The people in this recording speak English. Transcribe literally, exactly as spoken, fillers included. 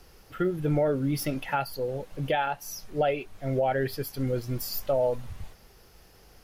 improve the more recent castle, a gas, light and water system was installed.